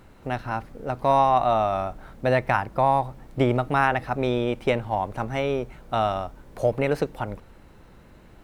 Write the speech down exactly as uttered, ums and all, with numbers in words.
นะครับแล้วก็บรรยากาศก็ดีมากๆนะครับมีเทียนหอมทำให้ผมเนี่ยรู้สึกผ่อน